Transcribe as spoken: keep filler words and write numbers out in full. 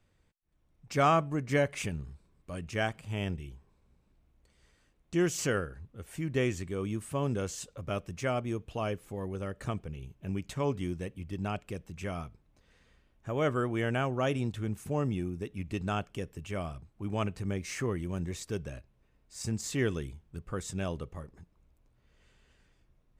Job Rejection by Jack Handey. Dear Sir, a few days ago you phoned us about the job you applied for with our company, and we told you that you did not get the job. However, we are now writing to inform you that you did not get the job. We wanted to make sure you understood that. Sincerely, the Personnel Department.